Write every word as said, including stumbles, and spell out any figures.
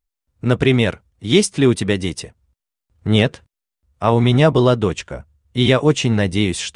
Например, есть ли у тебя дети? Нет. А у меня была дочка, и я очень надеюсь, что